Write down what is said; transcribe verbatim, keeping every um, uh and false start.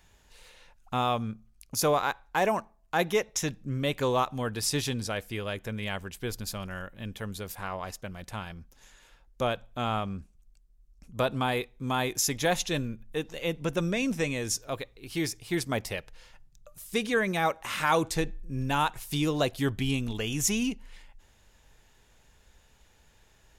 Um, so I, I don't, I get to make a lot more decisions, I feel like, than the average business owner in terms of how I spend my time. But, um, but my, my suggestion, it, it, but the main thing is, okay, here's, here's my tip. Figuring out how to not feel like you're being lazy.